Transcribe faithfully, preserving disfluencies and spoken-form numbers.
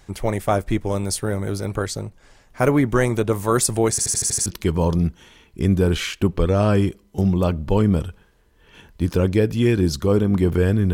twenty-five people in this room. It was in person. How do we bring the diverse voices geworden in der Stupperei um Lagbäumer? Die Tragödie des Geurem gewesen in